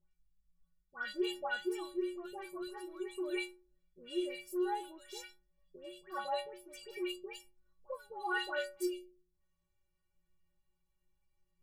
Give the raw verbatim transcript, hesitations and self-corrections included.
মাঝে মাঝে অভিজ্ঞতার কথা মনে করে এই রেস্তোরাঁয় বসে এই খাবারটা দেখতে দেখতে খুব ভয় পাচ্ছি।